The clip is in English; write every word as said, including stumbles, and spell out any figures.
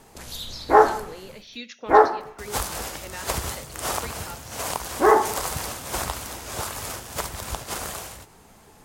Suddenly, a huge quantity of green smoke came out of the pit with three puffs.